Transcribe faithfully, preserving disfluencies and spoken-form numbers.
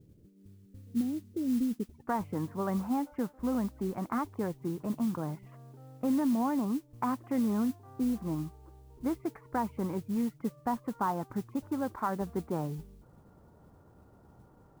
Mastering these expressions will enhance your fluency and accuracy in English. In the morning, afternoon, evening. This expression is used to specify a particular part of the day.